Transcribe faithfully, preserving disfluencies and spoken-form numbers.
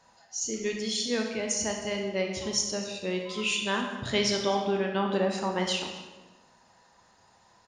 C'est le défi auquel s'attelle Christophe Kichenin, président de l'honneur de la formation.